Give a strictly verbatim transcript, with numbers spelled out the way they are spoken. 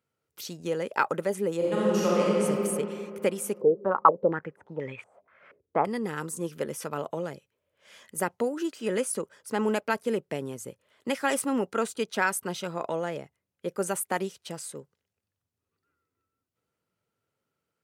Třídili a odvezli jednoho člověka ze vsi, který si koupil automatický lis. Ten nám z nich vylisoval olej. Za použití lisu jsme mu neplatili penězi. Nechali jsme mu prostě část našeho oleje, jako za starých časů.